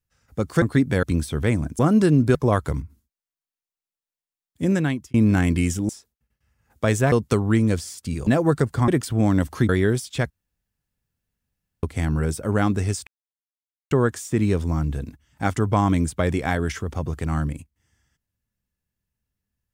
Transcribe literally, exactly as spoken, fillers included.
but concrete barracking surveillance. London built Larkham. In the nineteen nineties, by Zach built the Ring of Steel, network of critics warn of carriers check cameras around the historic city of London after bombings by the Irish Republican Army.